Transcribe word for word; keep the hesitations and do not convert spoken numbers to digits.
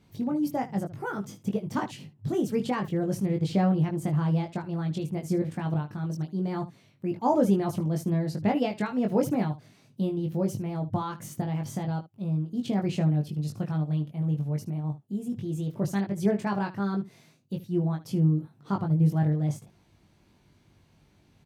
If you want to use that as a prompt to get in touch, please reach out. If you're a listener to the show and you haven't said hi yet, drop me a line. Jason at zero to travel dot com is my email. Read all those emails from listeners, or better yet, drop me a voicemail in the voicemail box that I have set up in each and every show notes. You can just click on a link and leave a voicemail. Easy peasy. Of course, sign up at zero to travel dot com if you want to hop on the newsletter list.